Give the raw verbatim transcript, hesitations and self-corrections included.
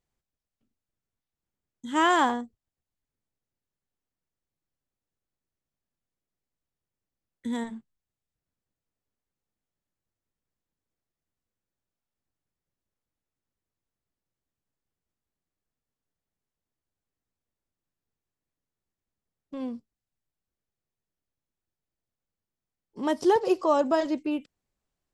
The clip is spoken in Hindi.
हाँ। हाँ। हम्म। मतलब एक और बार रिपीट।